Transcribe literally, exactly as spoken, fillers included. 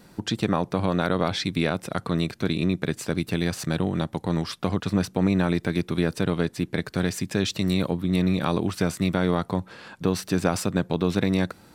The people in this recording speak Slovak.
Určite mal toho na rováši viac ako niektorí iní predstavitelia Smeru. Napokon už toho, čo sme spomínali, tak je tu viacero vecí, pre ktoré síce ešte nie je obvinený, ale už zaznievajú ako dosť zásadné podozrenia.